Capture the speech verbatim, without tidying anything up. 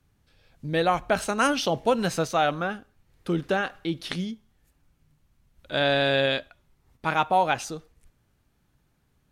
Mais leurs personnages sont pas nécessairement tout le temps écrits euh, par rapport à ça.